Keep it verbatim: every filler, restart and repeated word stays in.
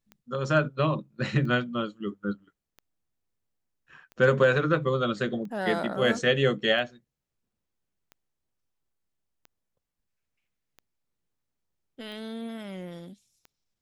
No, o sea, no, no es, no es Blue, no es Blue. Pero puede hacer otras preguntas, no sé, como qué tipo de Ah, serie o qué hace. mm,